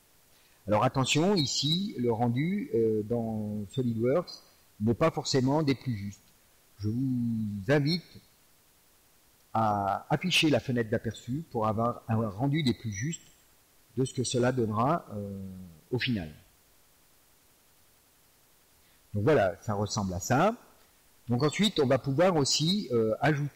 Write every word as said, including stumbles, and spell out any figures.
Alors attention, ici, le rendu euh, dans SolidWorks n'est pas forcément des plus justes. Je vous invite à afficher la fenêtre d'aperçu pour avoir un rendu des plus justes de ce que cela donnera euh, au final. Donc voilà, ça ressemble à ça. Donc ensuite, on va pouvoir aussi euh, ajouter